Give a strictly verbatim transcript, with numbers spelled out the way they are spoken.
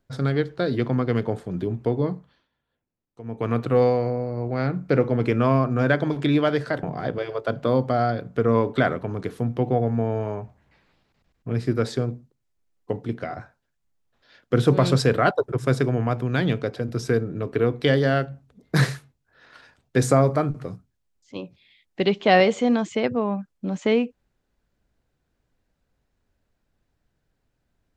zona abierta y yo como que me confundí un poco, como con otro weón, pero como que no, no era como que le iba a dejar, como, ay, voy a botar todo para... Pero claro, como que fue un poco como una situación complicada. Pero eso pasó Mm, hace rato, pero fue hace como más de un año, ¿cachai? Entonces no creo que haya pesado tanto. sí. Pero es que a veces, no sé, po, no sé,